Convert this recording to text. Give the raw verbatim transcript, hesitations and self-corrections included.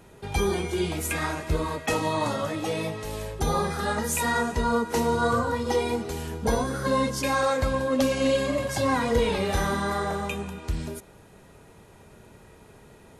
菩提萨埵婆耶，摩诃萨埵婆耶，摩诃迦卢尼迦耶啊。